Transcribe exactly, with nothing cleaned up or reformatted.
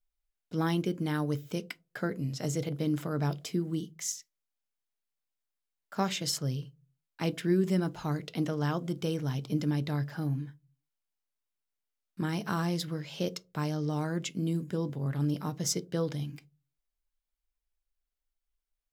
blinded now with thick curtains as it had been for about two weeks. Cautiously, I drew them apart and allowed the daylight into my dark home. My eyes were hit by a large new billboard on the opposite building.